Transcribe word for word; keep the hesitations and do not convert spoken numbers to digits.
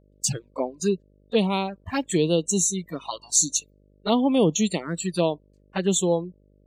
成功，是对他他觉得这是一个好的事情。然后后面我继续讲下去之后，他就说